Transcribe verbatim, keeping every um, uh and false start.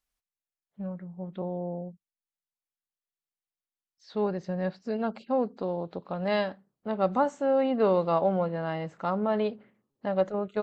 なるほど。そうですよね。普通なんか京都とかね、なんかバス移動が主じゃないですか。あんまり、なんか東京